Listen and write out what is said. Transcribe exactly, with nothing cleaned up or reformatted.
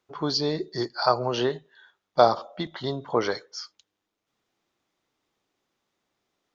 Composé et arrangé par Pipeline Project.